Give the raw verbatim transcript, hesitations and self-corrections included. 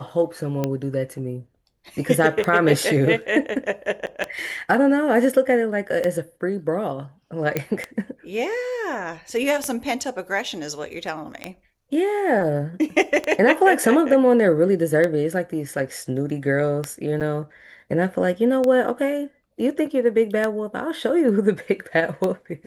hope someone would do that to me because I promise you, I don't know. I just look at it like a, as a free brawl. Like, Yeah. So you have some pent-up aggression is what you're telling me. yeah. And I feel like some of them on there really deserve it. It's like these like snooty girls, you know? And I feel like, you know what? Okay, you think you're the big bad wolf? I'll show you who the big bad wolf is.